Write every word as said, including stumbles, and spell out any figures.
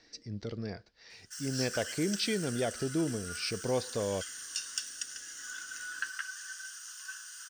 інтернет. І не таким чином, як ти думаєш, що просто